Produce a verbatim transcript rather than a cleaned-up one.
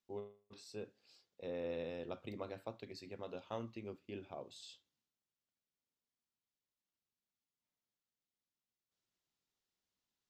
forse è la prima che ha fatto, che si chiama The Haunting of Hill House.